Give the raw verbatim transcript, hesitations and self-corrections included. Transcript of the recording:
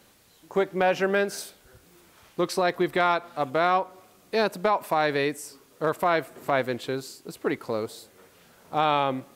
Quick measurements. Looks like we've got about, yeah, it's about five eighths or five, five inches. It's pretty close. Um,